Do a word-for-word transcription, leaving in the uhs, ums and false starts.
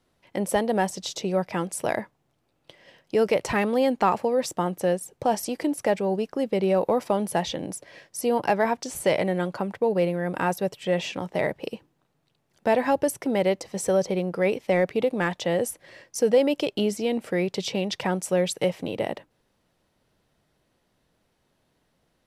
and send a message to your counselor. You'll get timely and thoughtful responses, plus you can schedule weekly video or phone sessions so you won't ever have to sit in an uncomfortable waiting room as with traditional therapy. BetterHelp is committed to facilitating great therapeutic matches, so they make it easy and free to change counselors if needed.